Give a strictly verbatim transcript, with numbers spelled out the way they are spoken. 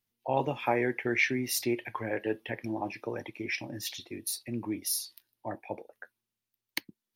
All the higher tertiary state-accredited technological educational institutes in Greece are public.